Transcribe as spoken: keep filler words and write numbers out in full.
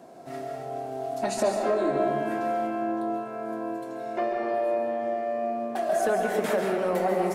Hashtag for you. It's so difficult, you know, when you